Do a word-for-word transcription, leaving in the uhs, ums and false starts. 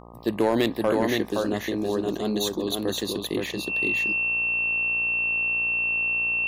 The dormant the partnership, dormant partnership is nothing more than undisclosed, undisclosed participation. participation.